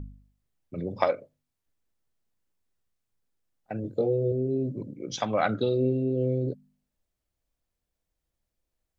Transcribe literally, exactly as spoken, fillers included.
Mình cũng phải, anh cứ xong rồi anh cứ